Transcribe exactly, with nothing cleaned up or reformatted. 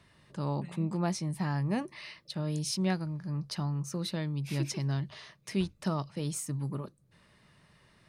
더 네. 궁금하신 사항은 저희 심야관광청 소셜미디어 채널 트위터, 페이스북으로